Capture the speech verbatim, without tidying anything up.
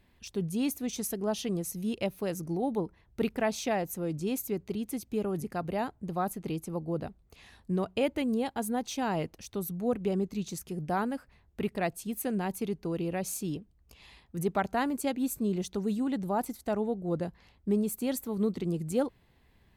что действующее соглашение с ви эф эс Global прекращает свое действие тридцать первого декабря две тысячи двадцать третьего года. Но это не означает, что сбор биометрических данных прекратится на территории России. В департаменте объяснили, что в июле две тысячи двадцать второго года Министерство внутренних дел